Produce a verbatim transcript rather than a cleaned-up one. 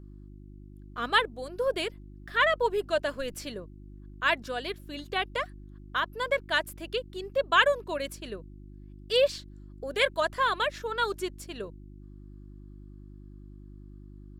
আমার বন্ধুদের খারাপ অভিজ্ঞতা হয়েছিল আর জলের ফিল্টারটা আপনাদের কাছ থেকে কিনতে বারণ করেছিল। ইস, ওদের কথা আমার শোনা উচিত ছিল।